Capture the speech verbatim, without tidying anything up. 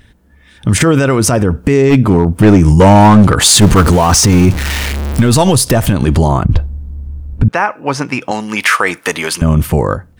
I'm sure that it was either big or really long or super glossy, and it was almost definitely blonde. But that wasn't the only trait that he was known for.